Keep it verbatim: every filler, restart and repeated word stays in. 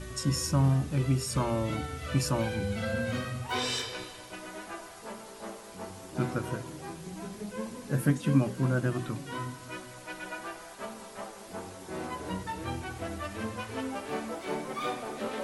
six cents, huit cents, huit cents euros. Tout à fait. Effectivement, pour l'aller-retour.